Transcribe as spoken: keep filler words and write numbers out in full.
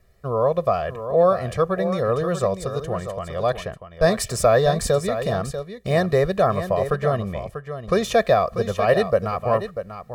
rural divide, or interpreting the early results of the twenty twenty election. Thanks to Cy Young Sylvia Kim and David Darmafal for joining me. Please check out the Divided But Not More